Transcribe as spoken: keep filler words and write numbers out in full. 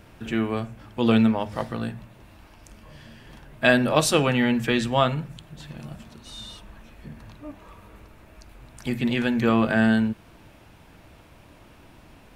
that you uh, will learn them all properly. And also when you're in phase one, let's see, I left this back here. You can even go and